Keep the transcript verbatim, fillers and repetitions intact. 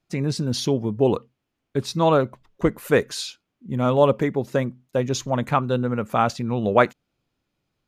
isn't a silver bullet. It's not a quick fix. You know, a lot of people think they just want to come to intermittent fasting and all the weight